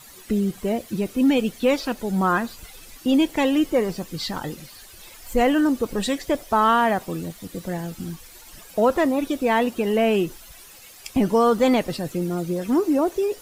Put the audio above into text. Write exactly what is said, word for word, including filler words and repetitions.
Πείτε γιατί μερικές από εμάς είναι καλύτερες από τις άλλες. Θέλω να μου το προσέξετε πάρα πολύ αυτό το πράγμα. Όταν έρχεται η άλλη και λέει εγώ δεν έπεσα θύμα βιασμού, διότι